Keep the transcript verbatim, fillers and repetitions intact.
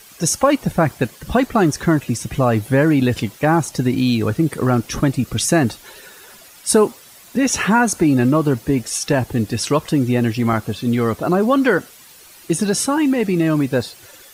despite the fact that the pipelines currently supply very little gas to the E U, I think around twenty percent. So this has been another big step in disrupting the energy market in Europe. And I wonder, is it a sign maybe, Naomi, that